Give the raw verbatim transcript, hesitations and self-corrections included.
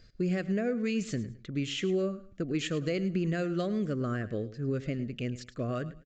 We have no reason to be sure that we shall then be no longer liable to offend against God,